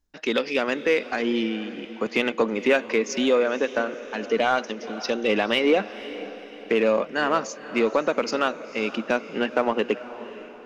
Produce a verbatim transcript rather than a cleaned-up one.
que lógicamente hay cuestiones cognitivas que sí, obviamente están alteradas en función de la media, pero nada más. Digo, ¿cuántas personas eh, quizás no estamos detectando